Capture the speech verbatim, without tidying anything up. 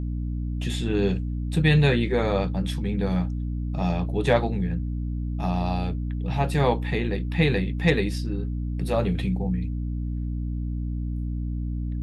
就是这边的一个蛮出名的呃国家公园，啊、它叫佩雷佩雷佩雷斯，不知道你有听过没？